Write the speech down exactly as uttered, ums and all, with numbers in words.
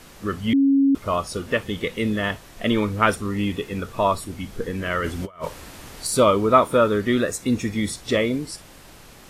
review the podcast, so definitely get in there. Anyone who has reviewed it in the past will be put in there as well. So without further ado, let's introduce James.